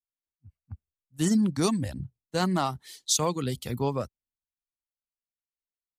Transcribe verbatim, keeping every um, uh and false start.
Vingummin, denna sagolika gåva.